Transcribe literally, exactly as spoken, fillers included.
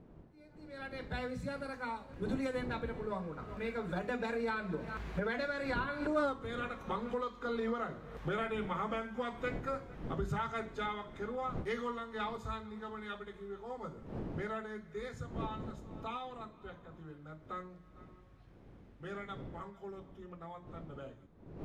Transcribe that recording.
මේ රටේ පැය විසිහතරක විදුලිය දෙන්න අපිට පුළුවන් වුණා. මේක වැඩ බැරි ආණ්ඩුව. මේ වැඩ බැරි ආණ්ඩුව මේ රට මංගලොත් කරලා ඉවරයි. මේ රටේ මහ බැංකුවත් එක්ක අපි සාකච්ඡාවක් කරුවා. ඒගොල්ලන්ගේ අවසාන නිගමනය අපිට කිව්වේ කොහමද? මේ රටේ දේශපාලන ස්ථාවරත්වයක් ඇති වෙන්නේ නැත්නම් මේ රට මංගලොත් වීම නවත්තන්න බෑ.